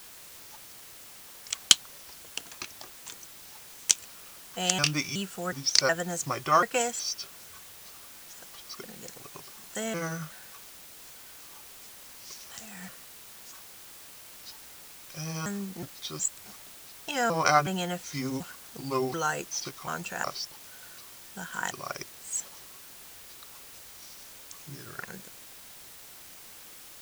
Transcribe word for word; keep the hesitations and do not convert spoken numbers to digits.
And the E forty-seven is my darkest. So I'm just going to get a little bit there. There. And just, you know, adding in a few low lights to contrast the highlights. Get around